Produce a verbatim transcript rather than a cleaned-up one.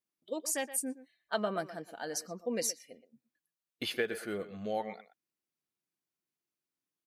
Druck setzen, aber man kann für alles Kompromisse finden. Ich werde für morgen